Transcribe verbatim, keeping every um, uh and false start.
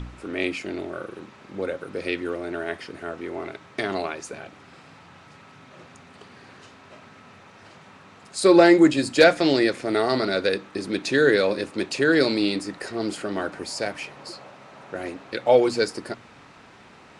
information or whatever, behavioral interaction, however you want to analyze that. So language is definitely a phenomena that is material, if material means it comes from our perceptions, right? It always has to come.